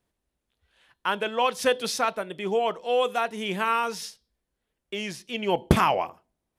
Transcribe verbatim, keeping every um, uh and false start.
And the Lord said to Satan, behold, all that he has is in your power.